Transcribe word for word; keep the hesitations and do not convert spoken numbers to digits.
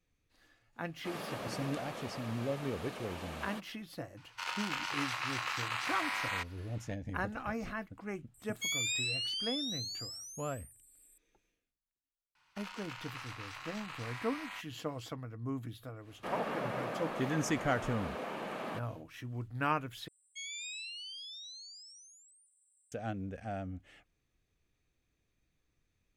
And she said... Some, actually, some lovely obituaries on it. And she said, who is Richard Johnson? Oh, we won't say anything and I had great difficulty explaining to her. Why? I had great difficulty explaining to her. I don't think she saw some of the movies that I was talking about. So she didn't see Cartoon? No, she would not have seen. And... um